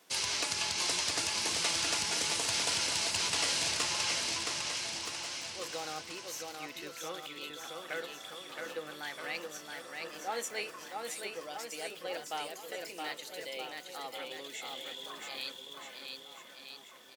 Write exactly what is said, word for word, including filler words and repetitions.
What's going on, people? What's going on, YouTube code, YouTube code, Turtle, doing live rankings, live rankings. Honestly, honestly, super rusty. I played about fifteen matches today of Revolution.